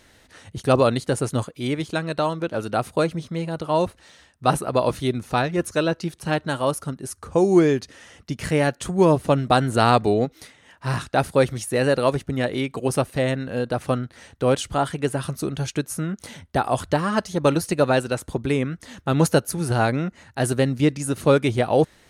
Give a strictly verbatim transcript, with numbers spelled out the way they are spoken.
Ich glaube auch nicht, dass das noch ewig lange dauern wird, also da freue ich mich mega drauf. Was aber auf jeden Fall jetzt relativ zeitnah rauskommt, ist Cold, die Kreatur von Bansabo. Ach, da freue ich mich sehr, sehr drauf. Ich bin ja eh großer Fan äh, davon, deutschsprachige Sachen zu unterstützen. Da, auch da hatte ich aber lustigerweise das Problem, man muss dazu sagen, also wenn wir diese Folge hier auf